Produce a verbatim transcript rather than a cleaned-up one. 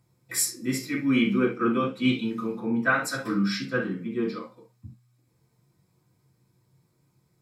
X distribuì i due prodotti in concomitanza con l'uscita del videogioco.